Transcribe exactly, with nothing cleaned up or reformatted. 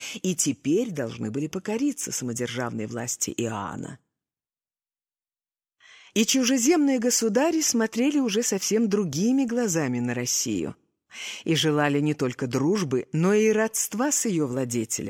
и теперь должны были покориться самодержавной власти Иоанна. И чужеземные государи смотрели уже совсем другими глазами на Россию и желали не только дружбы, но и родства с ее владетелем.